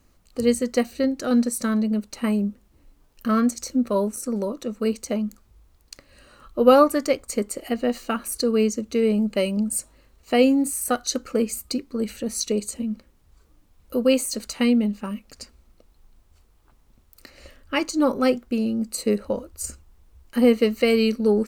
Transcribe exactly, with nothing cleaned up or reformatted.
There is a different understanding of time, and it involves a lot of waiting. A world addicted to ever faster ways of doing things finds such a place deeply frustrating. A waste of time, in fact. I do not like being too hot. I have a very low